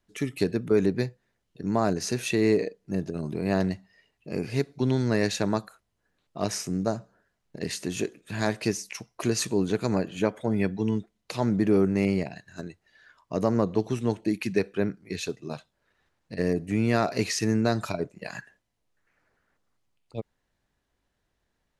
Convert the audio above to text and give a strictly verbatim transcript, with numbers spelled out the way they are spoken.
Türkiye'de böyle bir e, maalesef şeye neden oluyor. Yani e, hep bununla yaşamak aslında e, işte J- herkes çok klasik olacak ama Japonya bunun tam bir örneği yani. Hani adamlar dokuz nokta iki deprem yaşadılar. E, dünya ekseninden kaydı yani.